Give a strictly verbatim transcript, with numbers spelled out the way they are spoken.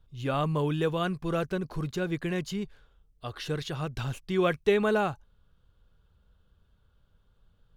या मौल्यवान पुरातन खुर्च्या विकण्याची अक्षरशः धास्ती वाटतेय मला.